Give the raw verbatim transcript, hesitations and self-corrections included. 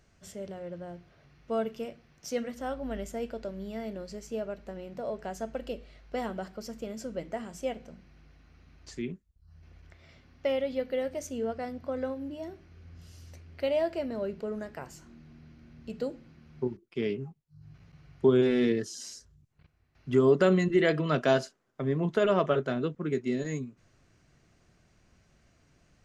No sé, la verdad. Porque siempre he estado como en esa dicotomía de no sé si apartamento o casa, porque pues ambas cosas tienen sus ventajas, ¿cierto? Sí. Pero yo creo que si vivo acá en Colombia, creo que me voy por una casa. ¿Y tú? Ok. Pues yo también diría que una casa. A mí me gustan los apartamentos porque tienen